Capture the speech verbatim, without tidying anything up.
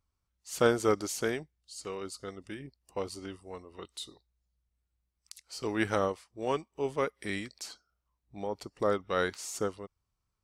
Signs are the same, so it's going to be positive one over two. So we have one over eight multiplied by seven